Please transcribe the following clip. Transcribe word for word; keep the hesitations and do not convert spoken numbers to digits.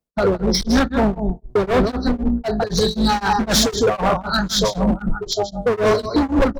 فروشنكم ولو الذين نسوا الله فانساهم انفسهم اولئك هم